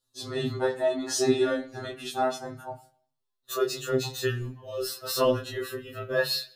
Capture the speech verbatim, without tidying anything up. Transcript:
Some even bet Gaming C E O Dimitri Starchenko. twenty twenty-two was a solid year for EvenBet.